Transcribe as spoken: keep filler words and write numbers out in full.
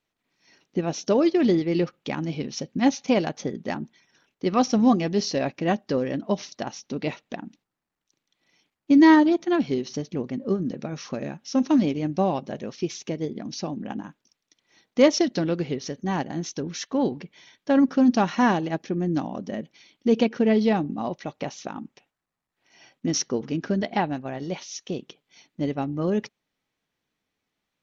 Det var stoj och liv i luckan i huset mest hela tiden. Det var så många besökare att dörren oftast stod öppen. I närheten av huset låg en underbar sjö som familjen badade och fiskade i om somrarna. Dessutom låg huset nära en stor skog där de kunde ta härliga promenader, leka kurragömma och plocka svamp. Men skogen kunde även vara läskig när det var mörkt